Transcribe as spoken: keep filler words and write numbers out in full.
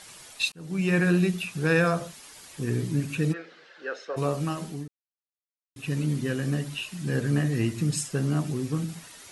İşte bu yerellik veya e, ülkenin yasalarına, ülkenin geleneklerine, eğitim sistemine uygun